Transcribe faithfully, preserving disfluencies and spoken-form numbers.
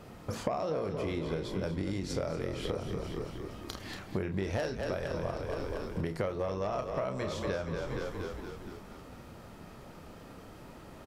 Follow Jesus, Nabi Isa will be helped by Allah, because Allah promised them